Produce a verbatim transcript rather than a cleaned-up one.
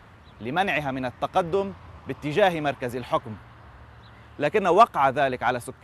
لمنعها من التقدم باتجاه مركز الحكم، لكن وقع ذلك على سكان